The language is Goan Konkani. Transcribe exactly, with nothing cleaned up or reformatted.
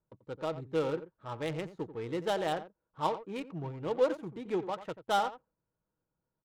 सप्तका भितर हांवें हें सोंपयलें जाल्यार हांव एक म्हयनोभर सुटी घेवपाक शकतां.